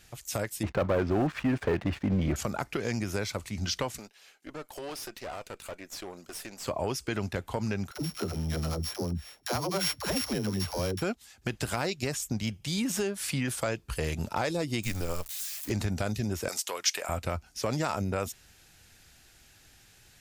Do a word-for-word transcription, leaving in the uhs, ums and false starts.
zeigt sich dabei so vielfältig wie nie. Von aktuellen gesellschaftlichen Stoffen über große Theatertraditionen bis hin zur Ausbildung der kommenden Künstlerinnengeneration. Darüber sprechen wir nämlich heute mit drei Gästen, die diese Vielfalt prägen. Ayla Yeginler, Intendantin des Ernst-Deutsch-Theater, Sonja Anders,